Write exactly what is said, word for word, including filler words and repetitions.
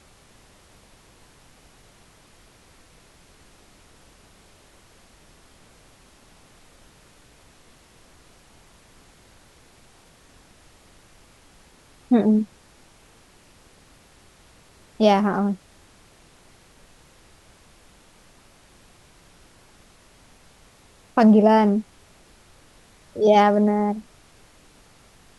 Mm-mm. Ya, ha-ha. Panggilan. Ya, benar.